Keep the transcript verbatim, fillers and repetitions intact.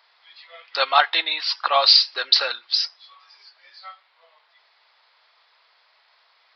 The Martinis cross themselves.